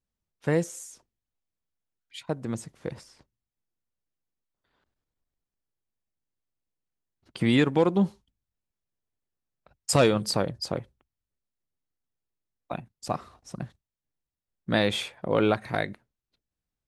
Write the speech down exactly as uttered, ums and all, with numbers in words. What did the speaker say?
فاس. مفيش حد ماسك فاس. كبير برضو. سايون سايون سايون. سايون صح سايون. ماشي، اقول لك حاجة.